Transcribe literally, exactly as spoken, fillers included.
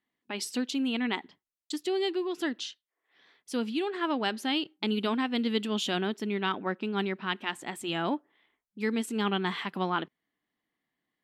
by searching the internet, just doing a Google search. So if you don't have a website and you don't have individual show notes and you're not working on your podcast S E O, you're missing out on a heck of a lot of